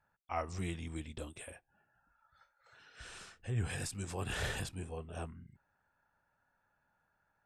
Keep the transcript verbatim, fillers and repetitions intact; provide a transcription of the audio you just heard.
I really, really don't care. Anyway, let's move on. Let's move on. Um,